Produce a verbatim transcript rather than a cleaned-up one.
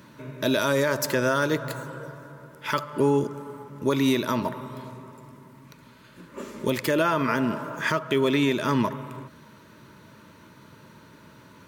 الآيات كذلك حق ولي الأمر، والكلام عن حق ولي الأمر